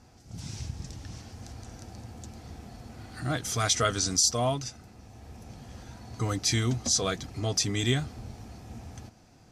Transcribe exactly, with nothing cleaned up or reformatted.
Alright, flash drive is installed. Going to select multimedia.